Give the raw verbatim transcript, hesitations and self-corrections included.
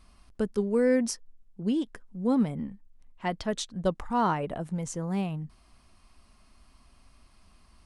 But the words "weak woman" had touched the pride of Miss Elaine.